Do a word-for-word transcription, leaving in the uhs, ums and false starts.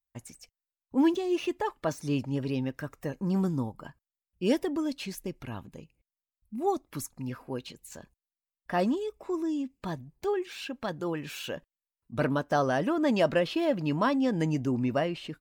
У меня их и так в последнее время как-то немного. И это было чистой правдой. В отпуск мне хочется. Каникулы подольше-подольше, — бормотала Алена, не обращая внимания на недоумевающих